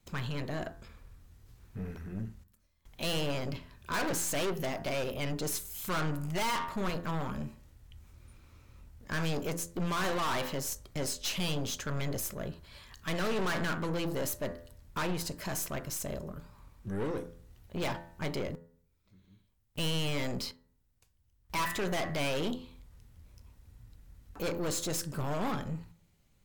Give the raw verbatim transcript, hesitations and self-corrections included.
my hand up. Mm-hmm. And I was saved that day, and just from that point on, I mean, it's my life has, has changed tremendously. I know you might not believe this, but I used to cuss like a sailor. Really? Yeah, I did. Mm-hmm. And after that day, it was just gone.